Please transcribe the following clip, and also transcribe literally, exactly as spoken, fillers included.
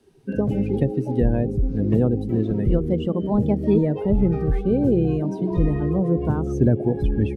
Café, cigarette, le meilleur des petits déjeuners. Puis en fait, je rebois un café et après, je vais me doucher et ensuite, généralement, je pars. C'est la course, mais je suis